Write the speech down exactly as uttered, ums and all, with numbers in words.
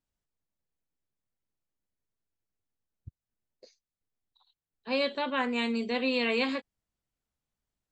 ايوه طبعا، يعني ده بيريحك.